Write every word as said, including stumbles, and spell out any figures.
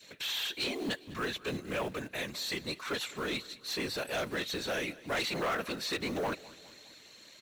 In Brisbane, Melbourne and Sydney. Chris Reese says, uh, Reese is a racing rider for the Sydney Morning.